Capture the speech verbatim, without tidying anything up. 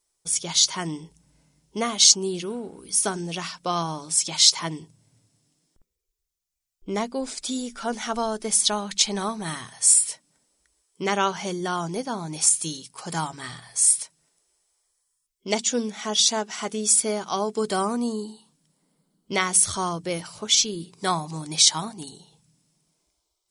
بازگشتن، نش نیروی زان ره بازگشتن. نگفتی کان حوادث را چه نام است، نه راه لانه دانستی کدام است. نه چون هر شب حدیث آب و دانی، نه از خواب خوشی نام و نشانی.